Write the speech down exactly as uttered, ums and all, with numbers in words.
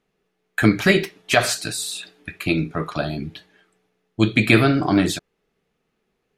Complete justice, the king proclaimed, would be given on his